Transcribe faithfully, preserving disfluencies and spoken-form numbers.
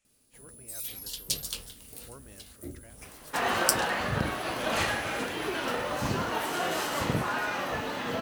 Shortly after this arrival, four men from traffic.